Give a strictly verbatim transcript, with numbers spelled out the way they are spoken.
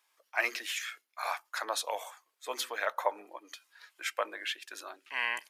eigentlich ah, kann das auch sonst woher kommen und eine spannende Geschichte sein.